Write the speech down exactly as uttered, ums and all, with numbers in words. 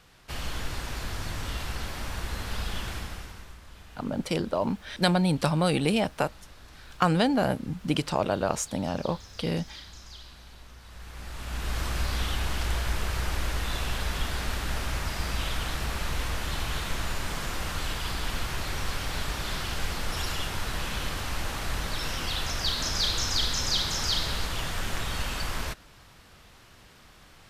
till dem när man inte har möjlighet att använda digitala lösningar. Och